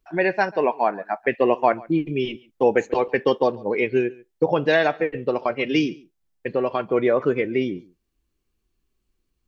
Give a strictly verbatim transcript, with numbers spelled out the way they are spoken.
ไม่ได้สร้างตัวละครเลยครับเป็นตัวละครที่มีตัวเป็นตัวเป็นตัวตนของตัวเองคือทุกคนจะได้รับเป็นตัวละครเฮนรี่เป็นตัวละครตัวเดียวก็คือเฮนรี่